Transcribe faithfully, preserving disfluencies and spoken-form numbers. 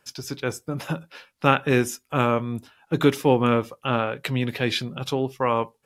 to suggest that that is um, a good form of uh, communication at all for our